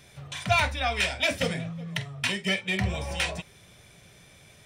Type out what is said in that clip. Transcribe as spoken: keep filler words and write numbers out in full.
Start it away. Listen to me. Me get the no seat.